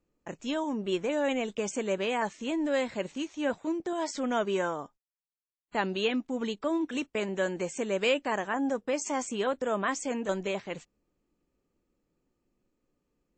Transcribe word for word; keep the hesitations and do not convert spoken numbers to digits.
Compartió un video en el que se le ve haciendo ejercicio junto a su novio. También publicó un clip en donde se le ve cargando pesas y otro más en donde ejerce.